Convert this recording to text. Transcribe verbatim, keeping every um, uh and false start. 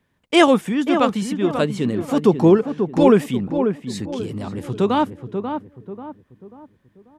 et refuse de participer au traditionnel photocall pour le film, ce qui énerve les photographes.